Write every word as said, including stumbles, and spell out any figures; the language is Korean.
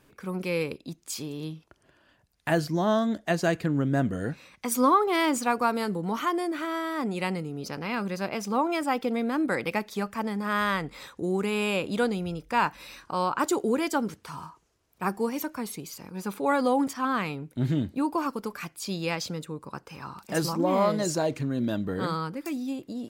그런 게 있지. As long as I can remember. As long as라고 하면 뭐뭐 하는 한이라는 의미잖아요. 그래서 as long as I can remember. 내가 기억하는 한, 오래 이런 의미니까 어, 아주 오래전부터 라고 해석할 수 있어요. 그래서 for a long time. Mm-hmm. 요거하고도 같이 이해하시면 좋을 것 같아요. As, as long, long as, as I can remember. 어, 내가 이, 이